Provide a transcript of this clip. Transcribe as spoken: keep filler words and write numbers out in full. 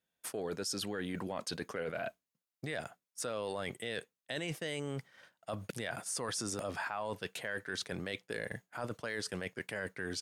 for, this is where you'd want to declare that. Yeah. So like it, anything, uh, yeah, sources of how the characters can make their, how the players can make their characters